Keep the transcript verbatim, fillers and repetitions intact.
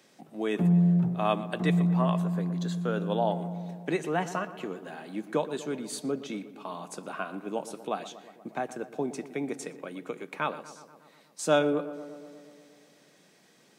with um, a different part of the finger just further along. But it's less accurate there. You've got this really smudgy part of the hand with lots of flesh compared to the pointed fingertip where you've got your callus. So